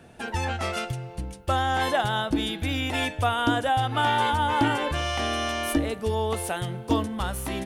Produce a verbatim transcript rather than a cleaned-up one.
Para vivir y para amar se gozan con más